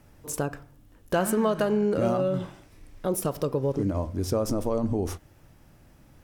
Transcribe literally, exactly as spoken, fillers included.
Da sind wir dann ja. äh, ernsthafter geworden. Genau, wir saßen auf eurem Hof.